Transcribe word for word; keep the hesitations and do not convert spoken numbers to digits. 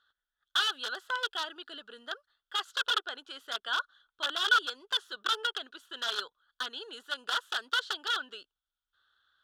ఆ వ్యవసాయ కార్మికుల బృందం కష్టపడి పనిచేశాక పొలాలు ఎంత శుభ్రంగా కనిపిస్తున్నాయో అని నిజంగా సంతోషంగా ఉంది.